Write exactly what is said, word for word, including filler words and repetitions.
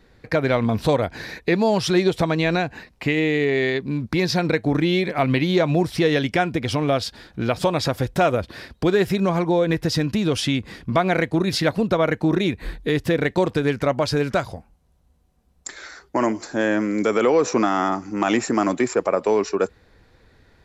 de la Almanzora. Hemos leído esta mañana que piensan recurrir a Almería, Murcia y Alicante, que son las, las zonas afectadas. ¿Puede decirnos algo en este sentido? Si van a recurrir, si la Junta va a recurrir este recorte del trasvase del Tajo. Bueno, eh, desde luego es una malísima noticia para todo el sureste